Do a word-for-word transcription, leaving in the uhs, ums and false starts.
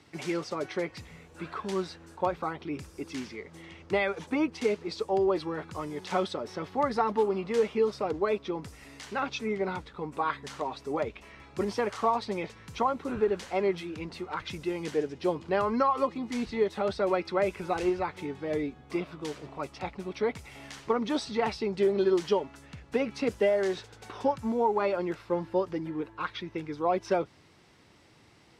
and hillside tricks because, quite frankly, it's easier. Now, a big tip is to always work on your toe sides. So for example, when you do a hillside wake jump, naturally you're gonna have to come back across the wake. But instead of crossing it, try and put a bit of energy into actually doing a bit of a jump. Now, I'm not looking for you to do a toe side wake to wake because that is actually a very difficult and quite technical trick, but I'm just suggesting doing a little jump. Big tip there is put more weight on your front foot than you would actually think is right. So